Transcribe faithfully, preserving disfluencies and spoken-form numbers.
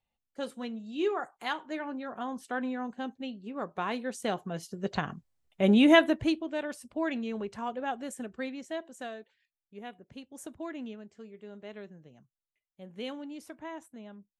Because when you are out there on your own, starting your own company, you are by yourself most of the time. And you have the people that are supporting you. And we talked about this in a previous episode. You have the people supporting you until you're doing better than them. And then when you surpass them,